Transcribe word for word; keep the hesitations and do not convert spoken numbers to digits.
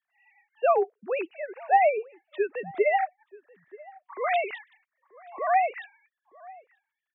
So we can say to the dead, grace, grace.